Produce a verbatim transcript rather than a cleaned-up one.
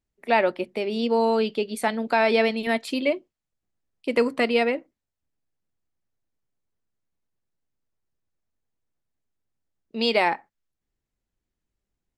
claro, que esté vivo y que quizás nunca haya venido a Chile, ¿qué te gustaría ver? Mira,